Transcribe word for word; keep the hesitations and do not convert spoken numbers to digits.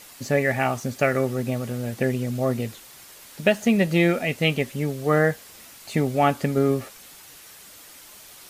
sell your house and start over again with another thirty year mortgage. The best thing to do, I think, if you were to want to move